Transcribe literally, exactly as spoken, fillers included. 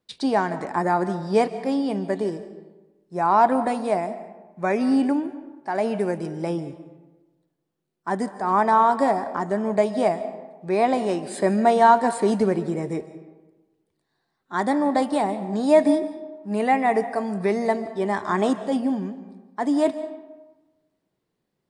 சிருஷ்டியானது, அதாவது இயற்கை என்பது யாருடைய வழியிலும் தலையிடுவதில்லை. அது தானாக அதனுடைய வேலையை செம்மையாக செய்து வருகிறது. அதனுடைய நியதி, நிலநடுக்கம், வெள்ளம் என அனைத்தையும் அது ஏற்